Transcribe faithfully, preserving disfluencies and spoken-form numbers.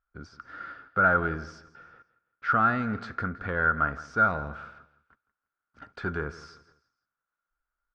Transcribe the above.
but I was trying to compare myself to this